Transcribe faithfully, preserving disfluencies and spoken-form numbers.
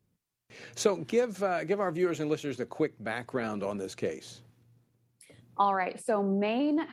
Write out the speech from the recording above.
So give uh, give our viewers and listeners a quick background on this case. All right. So Maine